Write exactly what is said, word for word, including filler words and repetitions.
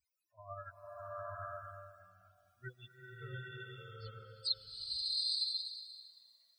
are really good.